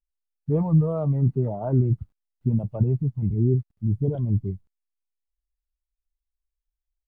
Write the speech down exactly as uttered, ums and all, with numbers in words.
Vemos nuevamente a Alex, quien aparece sonreír ligeramente.